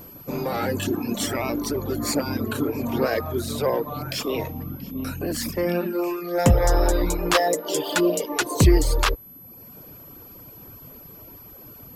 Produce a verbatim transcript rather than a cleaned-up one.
Mine couldn't talk till the time couldn't black was all you can't understand the line that you hear. It's just